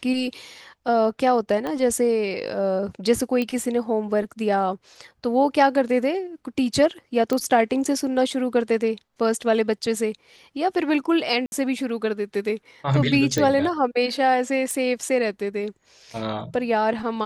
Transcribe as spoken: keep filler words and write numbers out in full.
कि अ, क्या होता है ना, जैसे अ, जैसे कोई किसी ने होमवर्क दिया, तो वो क्या करते थे, टीचर या तो स्टार्टिंग से सुनना शुरू करते थे फर्स्ट वाले बच्चे से, या फिर बिल्कुल एंड से भी शुरू कर देते थे। हाँ, तो बिल्कुल बीच सही वाले कहा। ना हमेशा ऐसे सेफ से रहते थे। हाँ। पर यार हम